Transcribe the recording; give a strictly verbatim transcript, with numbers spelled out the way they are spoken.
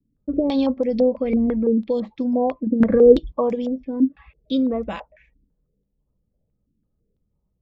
Ese año produjo el álbum póstumo de Roy Orbison, "In Verbatim".